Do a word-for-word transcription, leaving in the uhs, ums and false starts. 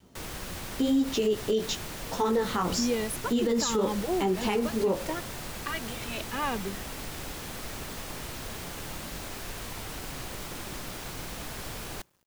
E J H Corner House, yes, Evans Road, and Tank Road.